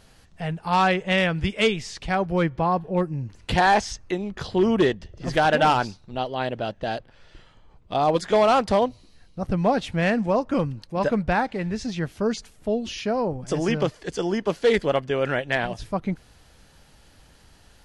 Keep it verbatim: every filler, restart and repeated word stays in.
And I am the ace, Cowboy Bob Orton. Cass included. He's of got course. It on. I'm not lying about that. Uh, what's going on, Tone? Nothing much, man. Welcome. Welcome Th- back, and this is your first full show. It's a leap a, of it's a leap of faith what I'm doing right now. It's fucking